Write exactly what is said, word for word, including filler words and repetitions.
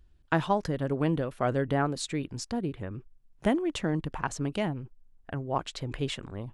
I halted at a window farther down the street and studied him, then returned to pass him again and watched him patiently.